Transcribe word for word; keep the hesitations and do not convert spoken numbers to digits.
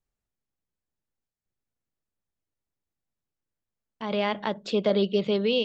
अरे यार अच्छे तरीके से भी।